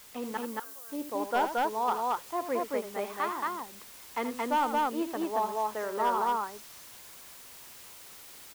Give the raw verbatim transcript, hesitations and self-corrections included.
A number of people thus lost everything they had, and some even lost their lives.